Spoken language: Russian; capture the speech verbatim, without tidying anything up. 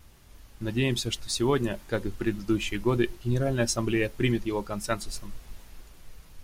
Надеемся, что сегодня, как и в предыдущие годы, Генеральная Ассамблея примет его консенсусом.